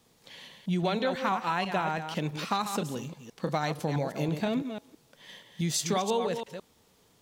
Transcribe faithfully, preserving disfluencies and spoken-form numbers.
You wonder how iGod can possibly provide for more income. You struggle with